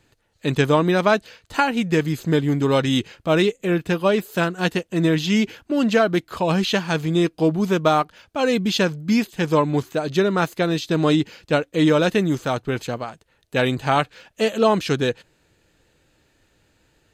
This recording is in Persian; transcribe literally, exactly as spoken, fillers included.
انتظار می رود طرحی دویست میلیون دلاری برای ارتقای صنعت انرژی منجر به کاهش هزینه قبوض برق برای بیش از بیست هزار مستاجر مسکن اجتماعی در ایالت نیو ساوت ولز شود. در این طرح اعلام شده